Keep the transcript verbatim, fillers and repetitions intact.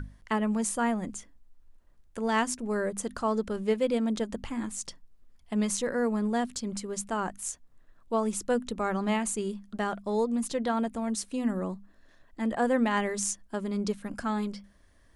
Adam was silent. The last words had called up a vivid image of the past, and Mister Irwin left him to his thoughts, while he spoke to Bartle Massey about old Mister Donnithorne's funeral and other matters of an indifferent kind.